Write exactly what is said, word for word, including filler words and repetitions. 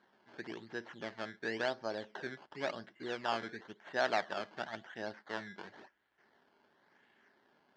Für die Umsetzung der Wandbilder war der Künstler und ehemalige Sozialarbeiter Andreas Gondes.